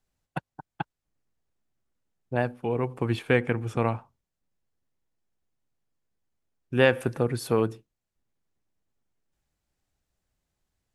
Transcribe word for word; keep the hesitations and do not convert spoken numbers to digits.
لعب في اوروبا مش فاكر بصراحة. لعب في الدوري السعودي.